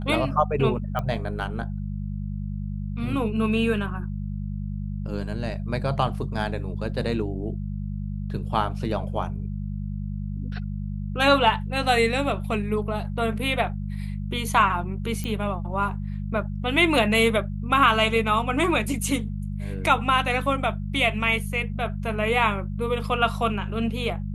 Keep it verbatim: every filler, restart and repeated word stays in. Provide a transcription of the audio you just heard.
แล้วก็เข้าไปหนูดูในตำแหน่งนั้นๆน่ะอืมหนูหนูมีอยู่นะคะเออนั่นแหละไม่ก็ตอนฝึกงานเดี๋ยวหนูก็จะได้รู้ถึงความสยองขวัญเริ่มละเริ่มตอนนี้เริ่มแบบขนลุกแล้วตอนพี่แบบปีสามปีสี่มาบอกว่าแบบมันไม่เหมือนในแบบมหาลัยเลยเนาะมันไม่เหมือนจริงเออ ๆกลับมาแต่ละคนแบบเปลี่ยน mindset แบบแต่ละอย่างแบบดูเป็นคนละคนอ่ะรุ่นพี่อ่ะ